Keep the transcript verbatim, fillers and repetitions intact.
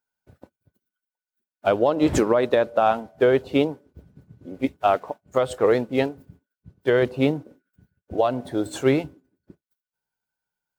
I want you to write that down, thirteen, uh, First Corinthians thirteen, one to three.